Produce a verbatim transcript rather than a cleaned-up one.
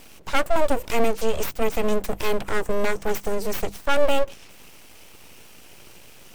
Department of Energy is threatening to end all Northwestern research funding